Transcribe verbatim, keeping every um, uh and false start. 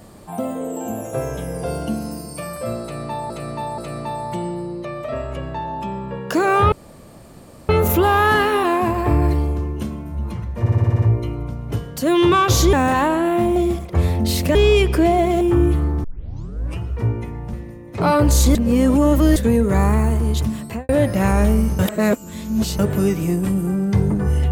Come fly to my side, secret. On Sydney Wolves we rise, paradise. Up with you.